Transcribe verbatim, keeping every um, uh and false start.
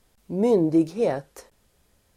Myndighet.